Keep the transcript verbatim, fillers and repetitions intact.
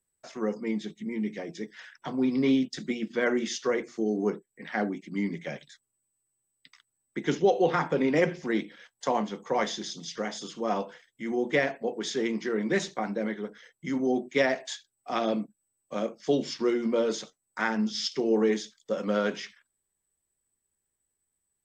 of means of communicating, and we need to be very straightforward in how we communicate. Because what will happen in every times of crisis and stress as well, you will get what we're seeing during this pandemic, you will get um, uh, false rumours and stories that emerge